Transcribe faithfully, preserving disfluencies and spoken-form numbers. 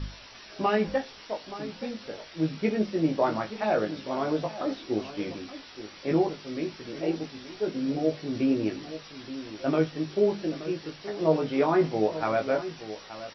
My desktop computer was given to me by my parents when I was a high school student in order for me to be able to study more conveniently. The most important piece of technology I bought, however,